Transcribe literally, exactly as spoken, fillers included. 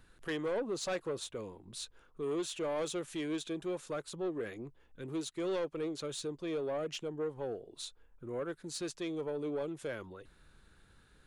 Primo, the cyclostomes, whose jaws are fused into a flexible ring, and whose gill openings are simply a large number of holes, an order consisting of only one family.